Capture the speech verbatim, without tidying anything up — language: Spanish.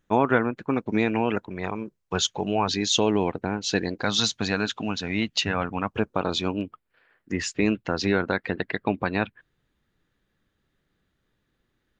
No, realmente con la comida no, la comida pues como así solo, ¿verdad? Serían casos especiales como el ceviche o alguna preparación distinta, así, ¿verdad? Que haya que acompañar.